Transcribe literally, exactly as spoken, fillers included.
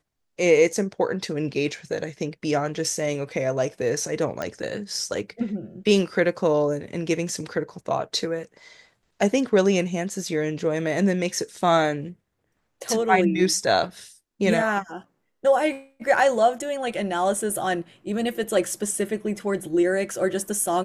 it's important to engage with it, I think, beyond just saying, okay, I like this, I don't like this. Like mm-hmm. being critical and, and giving some critical thought to it, I think really enhances your enjoyment and then makes it fun totally. to find new stuff, you know? Yeah. No, I agree. I love doing like analysis on even if it's like specifically towards lyrics or just the song